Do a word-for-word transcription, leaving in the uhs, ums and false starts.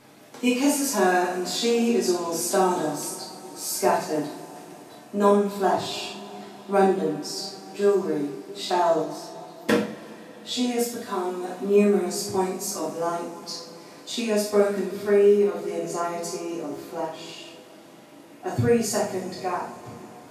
He kisses her, and she is all stardust, scattered, non-flesh, remnants, jewellery, shells. She has become numerous points of light. She has broken free of the anxiety of flesh. A three-second gap